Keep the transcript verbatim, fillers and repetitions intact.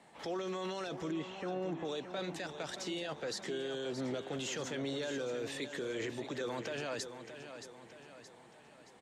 Pour le moment, la pollution ne pourrait pas me faire partir parce que ma condition familiale fait que j'ai beaucoup d'avantages à rester.